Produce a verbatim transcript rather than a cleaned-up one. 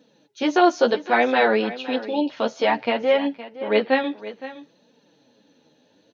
It is also the primary treatment for circadian rhythm.